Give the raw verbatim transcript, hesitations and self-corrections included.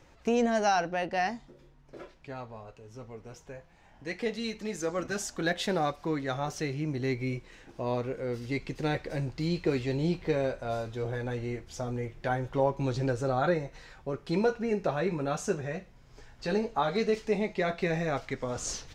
तीन हजार रुपए का है। क्या बात है, ज़बरदस्त है। देखिए जी, इतनी ज़बरदस्त कलेक्शन आपको यहाँ से ही मिलेगी। और ये कितना एक एंटीक और यूनिक जो है ना, ये सामने टाइम क्लॉक मुझे नज़र आ रहे हैं और कीमत भी इंतहाई मुनासिब है। चलें आगे देखते हैं क्या क्या है आपके पास।